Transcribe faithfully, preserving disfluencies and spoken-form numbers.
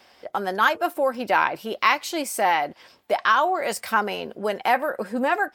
On the night before he died, he actually said, the hour is coming whenever, whomever